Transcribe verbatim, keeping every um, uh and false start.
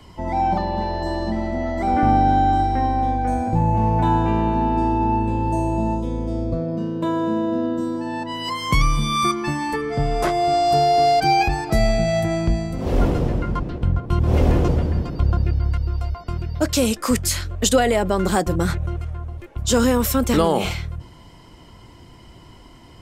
Ok, écoute, je dois aller à Bandra demain. J'aurai enfin terminé. Non.